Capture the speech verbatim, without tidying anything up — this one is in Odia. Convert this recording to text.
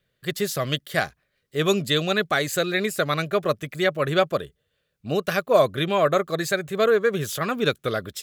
କିଛି ସମୀକ୍ଷା ଏବଂ ଯେଉଁମାନେ ପାଇସାରିଲେଣି ସେମାନଙ୍କ ପ୍ରତିକ୍ରିୟା ପଢ଼ିବା ପରେ, ମୁଁ ତାହାକୁ ଅଗ୍ରିମ ଅର୍ଡର କରିସାରିଥିବାରୁ ଏବେ ଭୀଷଣ ବିରକ୍ତ ଲାଗୁଛି।